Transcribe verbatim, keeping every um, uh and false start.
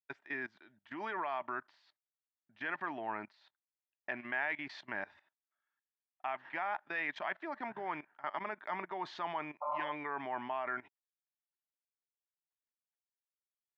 is Julia Roberts, Jennifer Lawrence, and Maggie Smith. I've got they. So I feel like I'm going. I'm gonna. I'm gonna go with someone younger, more modern.